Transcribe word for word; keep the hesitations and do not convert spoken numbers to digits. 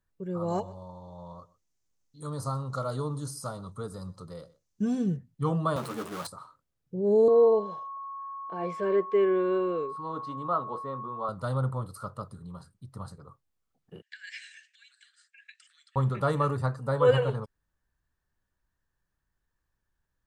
これあは？のー嫁さんからよんじゅっさいのプレゼントでうん。よんまん円の時計をくれました。おー、愛されてる。そのうちにまんごせんえんぶんは大丸ポイント使ったっていうふうに言いまし言ってましたけど、ポイント大丸ひゃく、大丸百貨店の